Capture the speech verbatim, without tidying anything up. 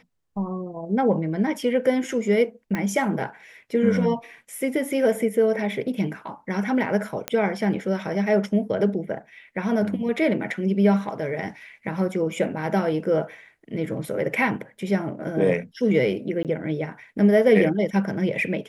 哦，那我明白，那其实跟数学蛮像的，就是嗯。说 C C C 和 C C O 它是一天考，然后他们俩的考卷儿像你说的，好像还有重合的部分，然后呢，通过嗯。这里面成绩比较好的人，然后就选拔到一个那种所谓的 camp，就像呃对数学一个营儿一样，那么在这营对。里，他可能也是每天。